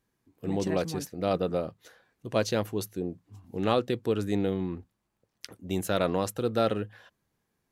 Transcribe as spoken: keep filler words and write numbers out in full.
în de modul acesta. Mod. Da, da, da. După aceea am fost în, în alte părți din, din țara noastră, dar